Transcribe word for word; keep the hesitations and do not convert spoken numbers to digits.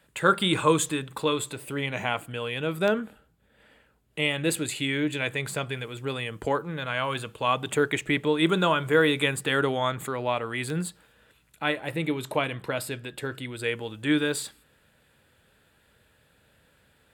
Turkey hosted close to three and a half million of them. And this was huge, and I think something that was really important, and I always applaud the Turkish people. Even though I'm very against Erdogan for a lot of reasons, I, I think it was quite impressive that Turkey was able to do this.